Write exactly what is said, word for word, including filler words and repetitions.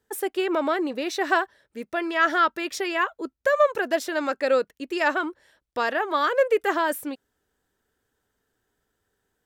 गतमासके मम निवेशः विपण्याः अपेक्षया उत्तमं प्रदर्शनम् अकरोत् इति अहं परमानन्दितः अस्मि।